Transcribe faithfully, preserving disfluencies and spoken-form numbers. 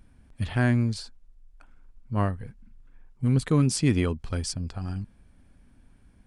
It hangs... Margaret, we must go and see the old place sometime.